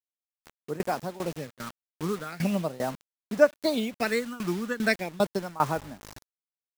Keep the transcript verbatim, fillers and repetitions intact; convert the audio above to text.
ഒരു കഥ കൂടെ ചേർക്കാം, ഒരു ഉദാഹരണം പറയാം. ഇതൊക്കെ ഈ പറയുന്ന ദൂതന്റെ കർമ്മത്തിന് മഹാത്മ്യം.